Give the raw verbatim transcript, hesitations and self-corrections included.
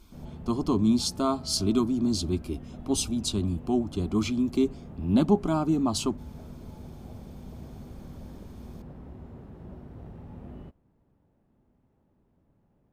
Tohoto místa s lidovými zvyky, posvícení poutě, dožínky nebo právě maso.